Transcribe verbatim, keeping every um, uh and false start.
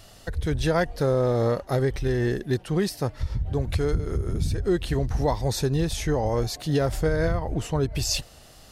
Contact direct euh, avec les, les touristes, donc euh, c'est eux qui vont pouvoir renseigner sur euh, ce qu'il y a à faire, où sont les pistes